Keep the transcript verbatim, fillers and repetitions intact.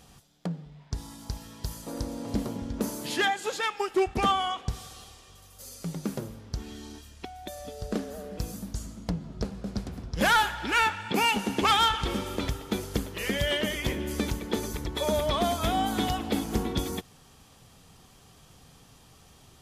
Jesus é muito bom. Ele é bom. Yeah. Oh, oh, oh.